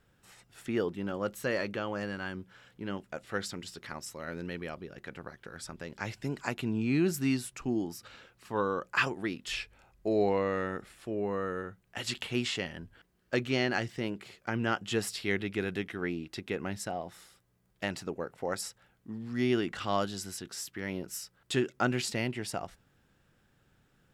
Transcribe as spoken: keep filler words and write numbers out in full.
field. You know, let's say I go in and I'm, you know, at first I'm just a counselor and then maybe I'll be like a director or something. I think I can use these tools for outreach or for education. Again, I think I'm not just here to get a degree to get myself into the workforce. Really, college is this experience to understand yourself.